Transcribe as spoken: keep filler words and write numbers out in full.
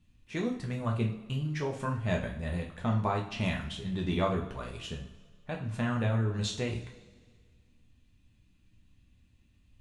She looked to me like an angel from heaven that had come by chance into the other place and hadn't found out her mistake.